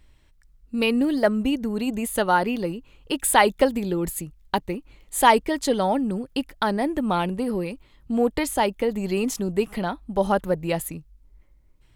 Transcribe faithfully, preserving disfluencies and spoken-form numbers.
ਮੈਨੂੰ ਲੰਬੀ ਦੂਰੀ ਦੀ ਸਵਾਰੀ ਲਈ ਇੱਕ ਸਾਈਕਲ ਦੀ ਲੋੜ ਸੀ ਅਤੇ ਸਾਈਕਲ ਚੱਲਾਉਣ ਨੂੰ ਇੱਕ ਅਨੰਦ ਮਾਣਦੇ ਹੋਏ ਮੋਟਰਸਾਈਕਲ ਦੀ ਰੇਂਜ ਨੂੰ ਦੇਖਣਾ ਬਹੁਤ ਵਧੀਆ ਸੀ।